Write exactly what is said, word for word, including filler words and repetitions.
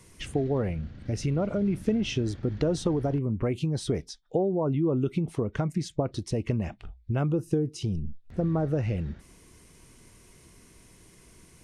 for worrying, as he not only finishes but does so without even breaking a sweat, all while you are looking for a comfy spot to take a nap. Number thirteen. The Mother Hen.